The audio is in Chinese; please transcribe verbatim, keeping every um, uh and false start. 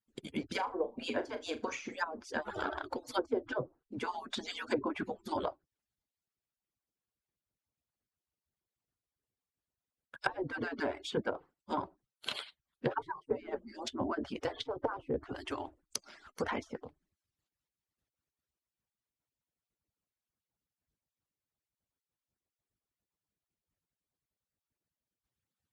比较容易，而且你也不需要呃工作签证，你就直接就可以过去工作了。哎，对对对，是的，嗯，然后上学也没有什么问题，但是上大学可能就不太行了。